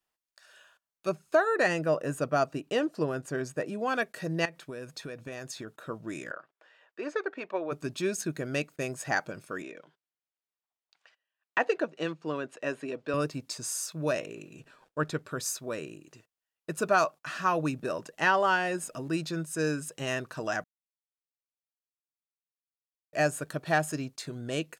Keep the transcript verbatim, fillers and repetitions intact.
The third angle is about the influencers that you want to connect with to advance your career. These are the people with the juice who can make things happen for you. I think of influence as the ability to sway or to persuade. It's about how we build allies, allegiances, and collaborations. As the capacity to make